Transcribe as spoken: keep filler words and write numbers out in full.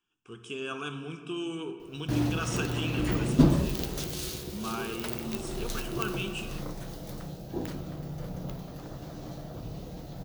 Porque ela é muito, muito engraçadinha, por assim dizer. Mas eu particularmente